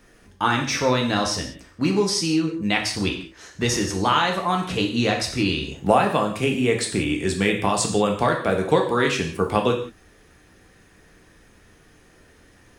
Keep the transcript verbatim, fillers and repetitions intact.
I'm Troy Nelson. We will see you next week. This is Live on K E X P. Live on K E X P is made possible in part by the Corporation for Public